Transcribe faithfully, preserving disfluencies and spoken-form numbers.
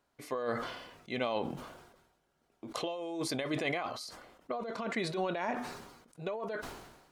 for, you know, clothes and everything else. No other country is doing that. No other